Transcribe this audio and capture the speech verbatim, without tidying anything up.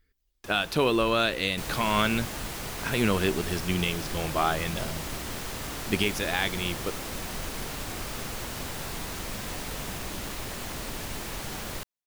uh, Toa Loa and Khan. I don't even know what his, what his new name is going by in uh, the Gates of Agony, but